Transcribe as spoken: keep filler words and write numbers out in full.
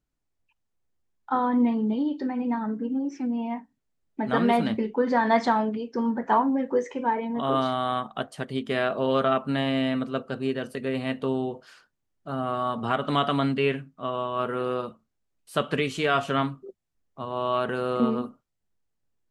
आ, नहीं नहीं, ये तो मैंने नाम भी नहीं सुने हैं। मतलब नाम नहीं मैं सुने? बिल्कुल जानना चाहूंगी, तुम बताओ मेरे को इसके बारे में कुछ। आ, अच्छा ठीक है। और आपने मतलब कभी इधर से गए हैं तो आ, भारत माता मंदिर और सप्तऋषि आश्रम और हम्म।